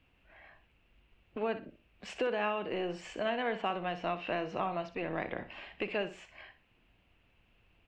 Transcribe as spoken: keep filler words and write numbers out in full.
what stood out is, and I never thought of myself as, oh, I must be a writer, because